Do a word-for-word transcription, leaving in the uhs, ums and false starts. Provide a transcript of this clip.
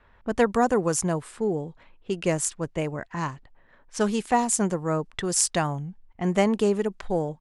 But their brother was no fool. He guessed what they were at. So he fastened the rope to a stone, and then gave it a pull,